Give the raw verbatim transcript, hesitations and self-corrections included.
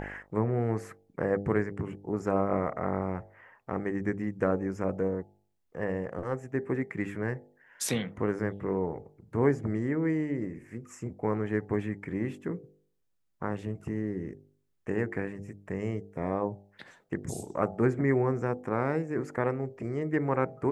Vamos, é, por exemplo, usar a, a medida de idade usada é, antes e depois de Cristo, né? Sim. Por exemplo, dois mil e vinte e cinco anos depois de Cristo, a gente tem o que a gente tem e tal. Tipo, há dois mil anos atrás, os caras não tinham e demoraram